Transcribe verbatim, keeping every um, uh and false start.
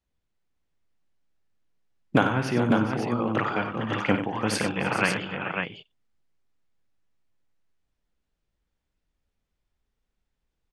Nada, ha sido un empuje, otro hack en el que empujas el de rey, de rey.